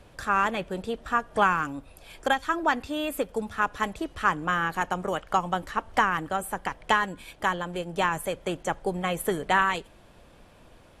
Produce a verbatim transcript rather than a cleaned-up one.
ค้าในพื้นที่ภาคกลางกระทั่งวันที่สิบกุมภาพันธ์ที่ผ่านมาค่ะตำรวจกองบังคับการก็สกัดกั้นการลำเลียงยาเสพติดจับกุมนายสื่อได้